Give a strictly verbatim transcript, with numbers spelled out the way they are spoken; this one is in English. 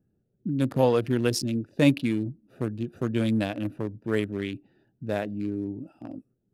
Nicole, if you're listening, thank you for do for doing that and for bravery that you, um